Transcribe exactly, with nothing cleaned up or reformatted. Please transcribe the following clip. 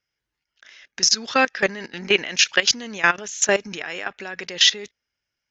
Besucher können in den entsprechenden Jahreszeiten die Eiablage der Schild